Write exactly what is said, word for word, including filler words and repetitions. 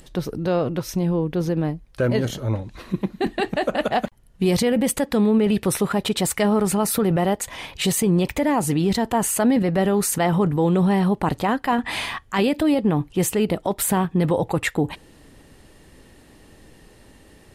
do, do, do sněhu, do zimy. Téměř ano. Věřili byste tomu, milí posluchači Českého rozhlasu Liberec, že si některá zvířata sami vyberou svého dvounohého parťáka? A je to jedno, jestli jde o psa nebo o kočku.